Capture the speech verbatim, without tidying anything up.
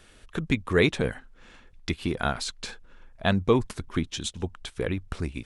could be greater?" Dickie asked, and both the creatures looked very pleased.